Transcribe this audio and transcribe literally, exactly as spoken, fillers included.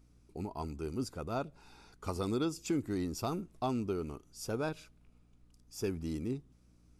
Onu andığımız kadar kazanırız. Çünkü insan andığını sever, sevdiğini